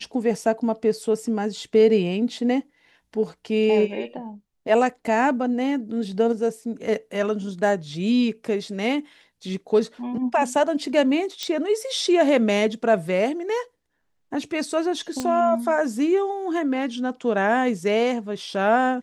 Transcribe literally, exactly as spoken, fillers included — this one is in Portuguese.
conversar com uma pessoa assim, mais experiente, né? É Porque verdade. ela acaba, né, nos dando assim, é, ela nos dá dicas, né, de coisas. No Uhum. passado, antigamente, tinha, não existia remédio para verme, né? As pessoas acho que só Sim. faziam remédios naturais, ervas, chá.